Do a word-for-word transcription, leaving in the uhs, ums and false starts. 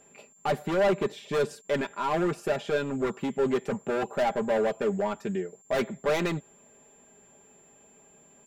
I feel like it's just an hour session where people get to bull crap about what they want to do. Like, Brandon